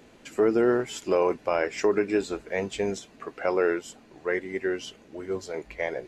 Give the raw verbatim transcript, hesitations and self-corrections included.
Further slowed by shortages of engines, propellers, radiators, wheels and cannon.